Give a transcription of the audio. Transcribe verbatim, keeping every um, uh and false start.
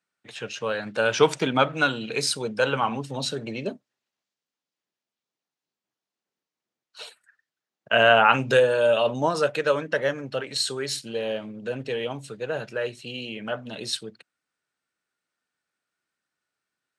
picture شوية، أنت شُفت المبنى الأسود ده اللي معمول في مصر الجديدة؟ آآ عند ألماظة كده وأنت جاي من طريق السويس لميدان تريومف كده هتلاقي في مبنى أسود ك